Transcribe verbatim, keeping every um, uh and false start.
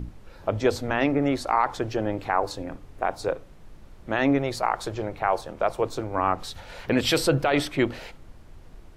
of just manganese, oxygen, and calcium. That's it. Manganese, oxygen, and calcium. That's what's in rocks. And it's just a dice cube.